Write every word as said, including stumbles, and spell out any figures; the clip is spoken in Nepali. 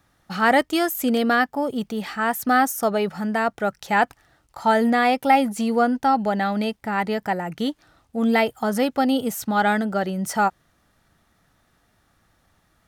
भारतीय सिनेमाको इतिहासमा सबैभन्दा प्रख्यात खलनायकलाई जीवन्त बनाउने कार्यका लागि उनलाई अझै पनि स्मरण गरिन्छ।